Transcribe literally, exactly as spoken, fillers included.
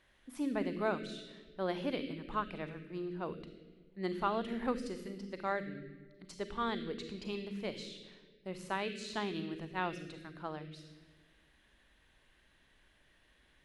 Seen by the Groac'h, Bella hid it in a pocket of her green coat, and then followed her hostess into the garden, and to the pond which contained the fish, their sides shining with a thousand different colors.